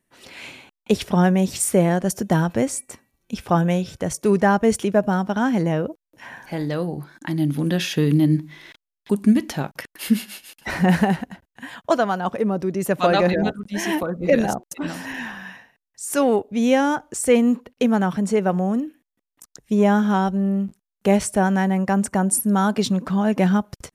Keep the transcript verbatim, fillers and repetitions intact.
Ich freue mich sehr, dass du da bist. Ich freue mich, dass du da bist, liebe Barbara. Hello. Hello, einen wunderschönen guten Mittag. Oder wann auch immer du diese Folge hörst. Wann auch immer du diese Folge genau. hörst. Genau. So, wir sind immer noch in Silvermoon. Wir haben gestern einen ganz, ganz magischen Call gehabt